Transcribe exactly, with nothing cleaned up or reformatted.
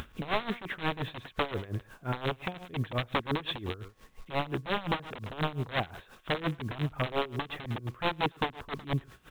Even if you try this experiment, uh, we have exhausted the receiver, and the burn mark of burning glass fired the gunpowder which had been previously put into